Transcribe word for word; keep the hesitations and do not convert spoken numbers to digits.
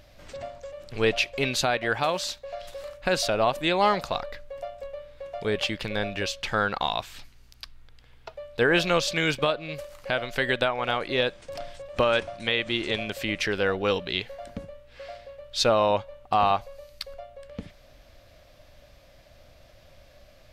which inside your house has set off the alarm clock, which you can then just turn off. There is no snooze button, haven't figured that one out yet, but maybe in the future there will be. So, uh,